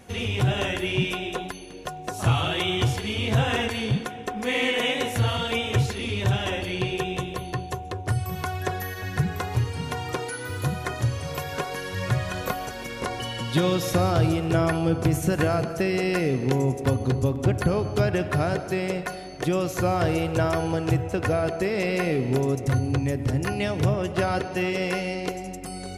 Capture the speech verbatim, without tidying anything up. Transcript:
श्री हरि साई श्री हरि मेरे साई श्री हरि। जो साई नाम बिसराते वो पग पग ठोकर खाते, जो साई नाम नित गाते वो धन्य धन्य हो जाते।